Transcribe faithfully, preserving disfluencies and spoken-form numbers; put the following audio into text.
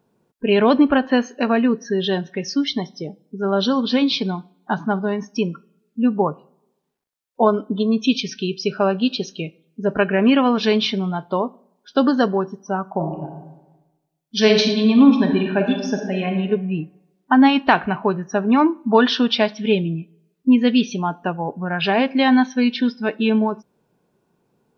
Природный процесс эволюции женской сущности заложил в женщину основной инстинкт – любовь. Он генетически и психологически запрограммировал женщину на то, чтобы заботиться о ком-то. Женщине не нужно переходить в состояние любви. Она и так находится в нем большую часть времени, независимо от того, выражает ли она свои чувства и эмоции